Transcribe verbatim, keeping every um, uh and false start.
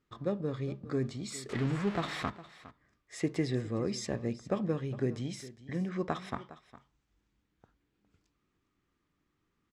Burberry Goddess, le nouveau parfum. C'était The Voice avec Burberry Goddess, le nouveau parfum.